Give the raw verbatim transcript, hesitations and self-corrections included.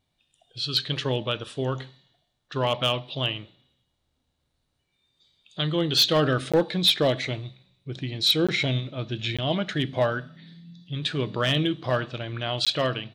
This is controlled by the fork dropout plane. I'm going to start our fork construction with the insertion of the geometry part into a brand new part that I'm now starting.